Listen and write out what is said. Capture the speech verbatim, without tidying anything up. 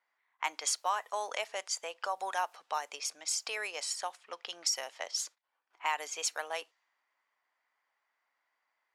and despite all efforts, they're gobbled up by this mysterious soft-looking surface. How does this relate